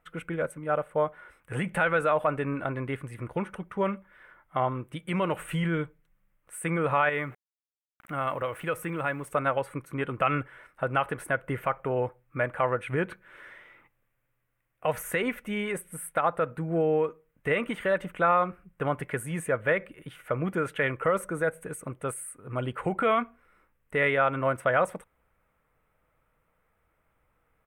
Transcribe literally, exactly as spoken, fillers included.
gespielt als im Jahr davor. Das liegt teilweise auch an den, an den defensiven Grundstrukturen, ähm, die immer noch viel Single-High äh, oder viel aus Single-High-Mustern heraus funktioniert und dann halt nach dem Snap de facto Man-Coverage wird. Auf Safety ist das Starter-Duo, denke ich, relativ klar. Damontae Kazee ist ja weg. Ich vermute, dass Jalen Kearse gesetzt ist und dass Malik Hooker, der ja einen neuen Zwei-Jahres-Vertrag